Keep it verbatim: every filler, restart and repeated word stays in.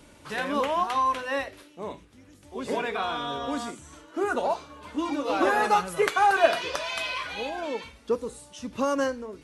じゃあもうタオルでこれがおいしいフードフードがフード付きタオルちょっとスーパーマンの